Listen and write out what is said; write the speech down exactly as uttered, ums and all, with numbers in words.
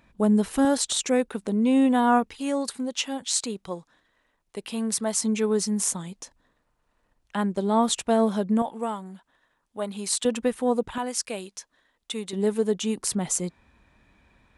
When the first stroke of the noon hour pealed from the church steeple, the king's messenger was in sight, and the last bell had not rung when he stood before the palace gate to deliver the duke's message.